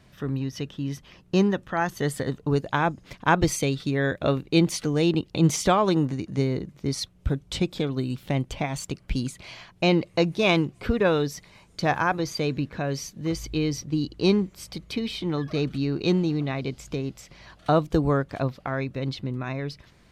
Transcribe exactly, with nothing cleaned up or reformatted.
for music. He's in the process of, with Ab, Abase here of installing installing the, the this particularly fantastic piece. And again, kudos to Abase, because this is the institutional debut in the United States of the work of Ari Benjamin Myers.